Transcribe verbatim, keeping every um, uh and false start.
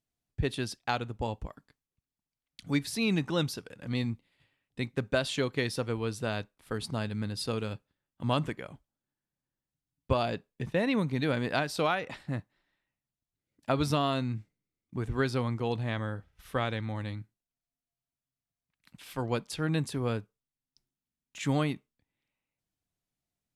pitches out of the ballpark. We've seen a glimpse of it. I mean, I think the best showcase of it was that first night in Minnesota a month ago. But if anyone can do it, I mean, I, so I, I was on with Rizzo and Goldhammer Friday morning for what turned into a joint